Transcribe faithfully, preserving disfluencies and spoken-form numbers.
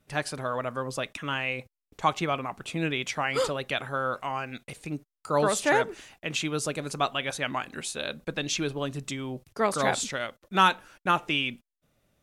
texted her or whatever, was like, can I talk to you about an opportunity, trying to like get her on, I think, Girls, Girls trip. trip. And she was like, if it's about legacy, I'm not interested. But then she was willing to do Girls, Girls trip. trip. Not not the